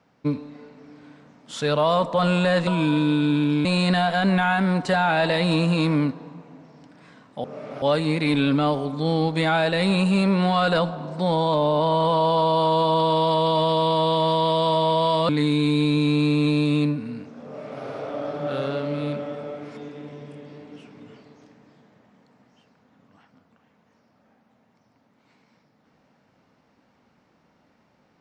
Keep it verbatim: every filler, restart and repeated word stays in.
صراط الذين أنعمت عليهم غير المغضوب عليهم ولا الضالين آمين.